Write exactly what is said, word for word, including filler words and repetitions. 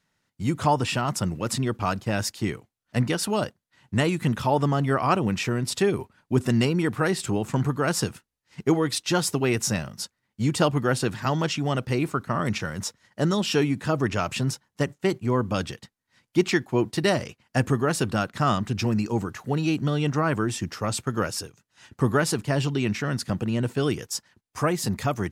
You call the shots on what's in your podcast queue. And guess what? Now you can call them on your auto insurance too with the Name Your Price tool from Progressive. It works just the way it sounds. You tell Progressive how much you want to pay for car insurance, and they'll show you coverage options that fit your budget. Get your quote today at Progressive dot com to join the over twenty-eight million drivers who trust Progressive. Progressive Casualty Insurance Company and Affiliates. Price and coverage.